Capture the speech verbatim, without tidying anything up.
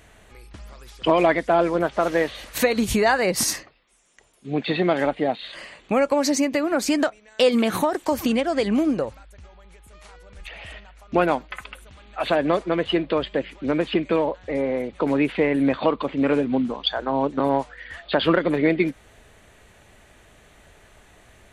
Hola, ¿qué tal? Buenas tardes. ¡Felicidades! Muchísimas gracias. Bueno, ¿cómo se siente uno siendo el mejor cocinero del mundo? Bueno, o sea, no, no me siento, especi- no me siento eh, como dice el mejor cocinero del mundo. O sea, no, no, o sea, es un reconocimiento.